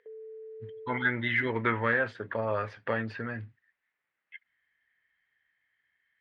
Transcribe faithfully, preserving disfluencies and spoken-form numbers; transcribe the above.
Quand même dix jours de voyage, c'est pas c'est pas une semaine.